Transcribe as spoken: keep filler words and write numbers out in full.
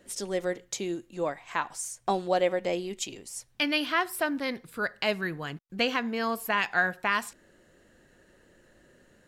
It's delivered to your house on whatever day you choose. And they have something for everyone. They have meals that are fast.